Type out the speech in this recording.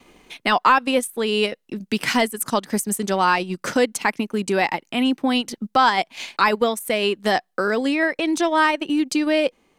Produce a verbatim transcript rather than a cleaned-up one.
Now, obviously, because it's called Christmas in July, you could technically do it at any point, but I will say the earlier in July that you do it,